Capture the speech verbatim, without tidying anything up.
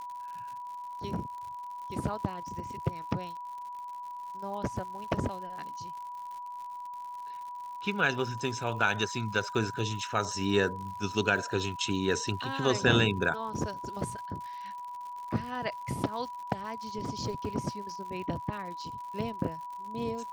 Que, que saudades desse tempo, hein? Nossa, muita saudade. Que mais você tem saudade, assim, das coisas que a gente fazia, dos lugares que a gente ia, assim? O que que Ai, você lembra? nossa, uma sa- cara, que saudade de assistir aqueles filmes no meio da tarde. Lembra? Meu